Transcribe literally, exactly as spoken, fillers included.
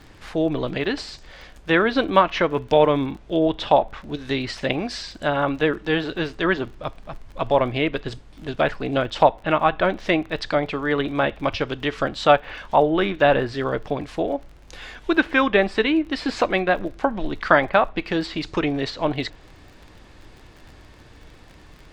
four millimeters. There isn't much of a bottom or top with these things. Um, there, there's, is, there is a, a, a bottom here, but there's, there's basically no top, and I don't think that's going to really make much of a difference, so I'll leave that as zero point four. With the fill density, this is something that will probably crank up because he's putting this on his